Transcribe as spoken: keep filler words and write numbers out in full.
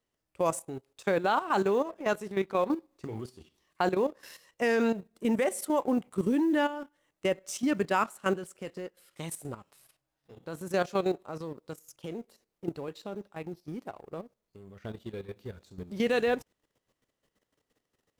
Thorsten Töller, hallo, herzlich willkommen. Timo Lustig. Hallo. Ähm, Investor und Gründer der Tierbedarfshandelskette Fressnapf. Das ist ja schon, also das kennt in Deutschland eigentlich jeder, oder? Wahrscheinlich jeder, der Tier hat zumindest. Jeder, der